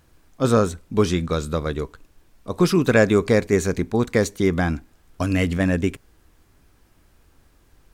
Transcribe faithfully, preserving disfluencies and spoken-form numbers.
Azaz, Bozsik Gazda vagyok. A Kossuth Rádió kertészeti podcastjében a negyvenedik